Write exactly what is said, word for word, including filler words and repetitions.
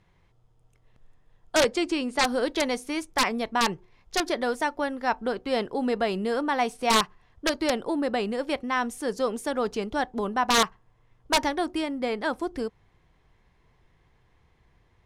Ở chương trình giao hữu Genesis tại Nhật Bản, trong trận đấu ra quân gặp đội tuyển U mười bảy nữ Malaysia, đội tuyển U mười bảy nữ Việt Nam sử dụng sơ đồ chiến thuật bốn ba ba. Bàn thắng đầu tiên đến ở phút thứ